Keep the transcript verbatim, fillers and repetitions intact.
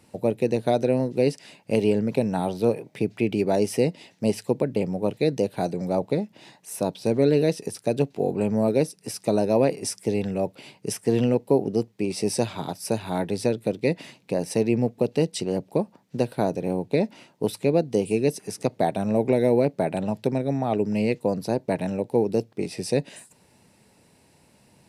वो करके दिखा दे रहा हूँ गाइस। ये रियलमी के नार्जो फिफ्टी डिवाइस है, मैं इसके ऊपर डेमो करके दिखा दूंगा। ओके, सबसे पहले गाइस इसका जो प्रॉब्लम हुआ गाइस, इसका लगा हुआ है स्क्रीन लॉक। स्क्रीन लॉक को उधर पीछे से हाथ से हार्ड रिसेट करके कैसे रिमूव करते हैं चलिए आपको दिखा दे रहे हो। ओके, उसके बाद देखिए गाइस इसका पैटर्न लॉक लगा हुआ है। पैटर्न लॉक तो मेरे को मालूम नहीं है कौन सा है। पैटर्न लॉक को उधर पीछे से